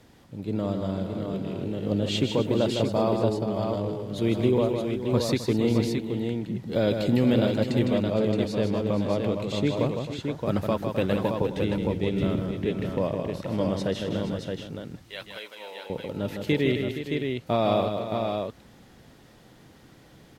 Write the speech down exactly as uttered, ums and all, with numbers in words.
wengine wanashikwa bila sababu, wanazuiliwa kwa siku nyingi siku nyingi uh, kinyume na katiba ambayo inasema kwamba watu wakishikwa wanafaa kupelekwa kotini bila twenty-four hours kama masaa ishirini na nne. Nafikiri nafikiri uh, uh,